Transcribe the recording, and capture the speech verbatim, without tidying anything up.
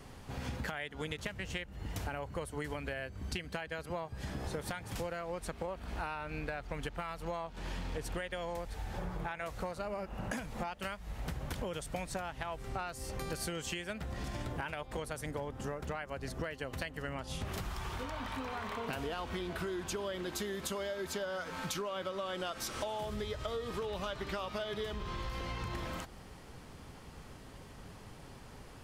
Kaid win the championship, and of course we won the team title as well. So thanks for the all support, and uh, from Japan as well. It's great award, and of course our partner or the sponsor help us the through season, and of course I think all driver did a great job. Thank you very much. And the Alpine crew join the two Toyota driver lineups on the overall hypercar podium.